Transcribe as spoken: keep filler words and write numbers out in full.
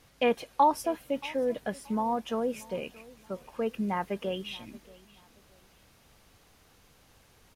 It also featured a small joystick for quick navigation.